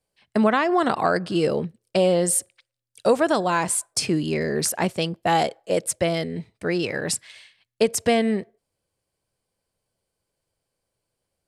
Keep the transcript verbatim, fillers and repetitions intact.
And what I want to argue is over the last two years, I think that it's been three years, it's been